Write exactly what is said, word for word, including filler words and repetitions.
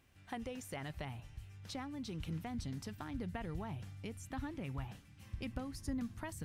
Hyundai Santa Fe. Challenging convention to find a better way. It's the Hyundai way. It boasts an impressive